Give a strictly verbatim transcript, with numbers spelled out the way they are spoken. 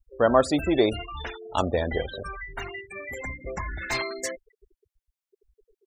For M R C T V, I'm Dan Joseph.